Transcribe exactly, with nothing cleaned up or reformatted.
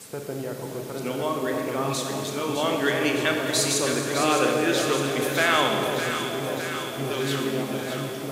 There's no longer any gospel. There's no longer any embassy to the God of Israel to be found. Those who